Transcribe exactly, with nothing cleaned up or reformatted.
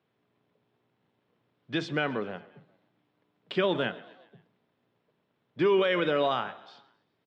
Dismember them. Kill them. Do away with their lives.